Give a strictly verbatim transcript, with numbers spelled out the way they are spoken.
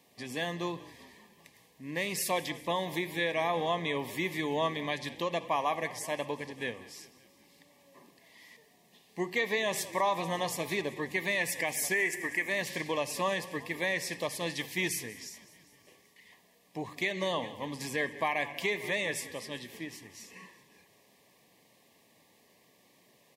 dizendo: nem só de pão viverá o homem, ou vive o homem, mas de toda a palavra que sai da boca de Deus. Por que vêm as provas na nossa vida? Por que vem a escassez? Por que vem as tribulações? Por que vem as situações difíceis? Por que não? Vamos dizer, para que vêm as situações difíceis?